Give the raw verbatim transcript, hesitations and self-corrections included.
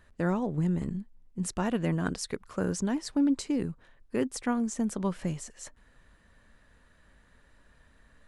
They're all women. In spite of their nondescript clothes, nice women too. Good, strong, sensible faces.